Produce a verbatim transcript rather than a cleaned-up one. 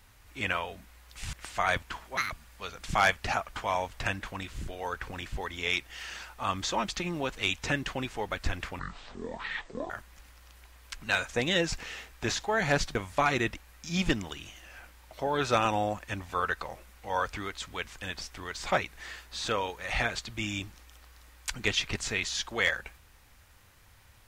you know, five was it five twelve, ten twenty-four, twenty forty-eight. Um, so I'm sticking with a ten twenty-four by ten twenty-four. Now the thing is, the square has to be divided evenly, horizontal and vertical, or through its width and its through its height. So it has to be, I guess you could say, squared.